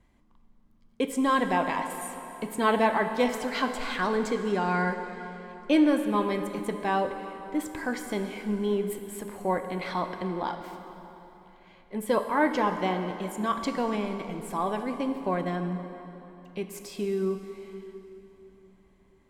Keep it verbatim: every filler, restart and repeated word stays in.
It's not about us. It's not about our gifts or how talented we are. In those moments, it's about this person who needs support and help and love. And so our job then is not to go in and solve everything for them. It's to